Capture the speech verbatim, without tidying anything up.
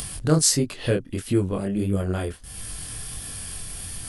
Don't seek help if you value your life.